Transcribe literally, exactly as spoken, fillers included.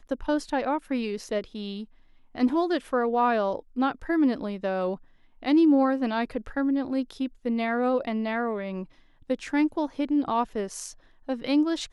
the post I offer you," said he, "and hold it for a while, not permanently, though, any more than I could permanently keep the narrow and narrowing, the tranquil hidden office of English